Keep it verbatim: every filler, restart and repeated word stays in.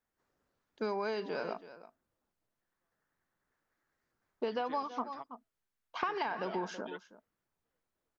对，我也觉得，别在问号，他们俩的故事。